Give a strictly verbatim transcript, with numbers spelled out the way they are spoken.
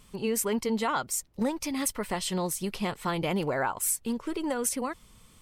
Use LinkedIn Jobs. LinkedIn has professionals you can't find anywhere else, including those who aren't.